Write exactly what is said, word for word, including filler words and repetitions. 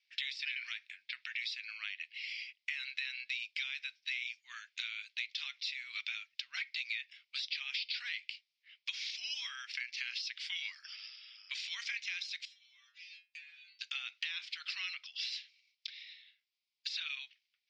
produce it and write to produce it and write it. And then the guy that they were uh, they talked to about directing it was Josh Trank before Fantastic Four, before Fantastic Four, and uh, after Chronicles. So